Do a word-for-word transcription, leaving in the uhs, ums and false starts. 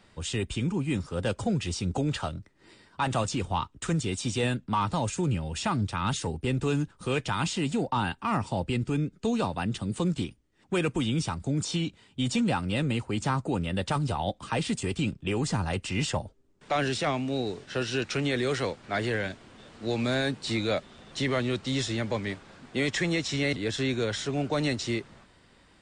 是平陆运河的控制性工程。按照计划，春节期间马道枢纽上闸首边墩和闸室右岸二号边墩都要完成封顶。为了不影响工期，已经两年没回家过年的张瑶还是决定留下来值守。当时项目说是春节留守，哪些人？我们几个基本上就第一时间报名，因为春节期间也是一个施工关键期。